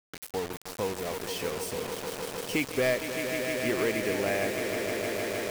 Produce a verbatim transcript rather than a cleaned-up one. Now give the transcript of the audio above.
before we close out the show. So kick back, get ready to laugh.